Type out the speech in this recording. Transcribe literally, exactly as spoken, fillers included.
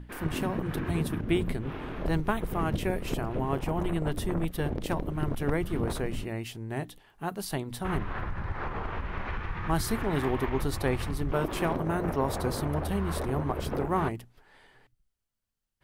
From Cheltenham to Painswick Beacon, then back via Churchtown while joining in the two metre Cheltenham Amateur Radio Association net at the same time. My signal is audible to stations in both Cheltenham and Gloucester simultaneously on much of the ride.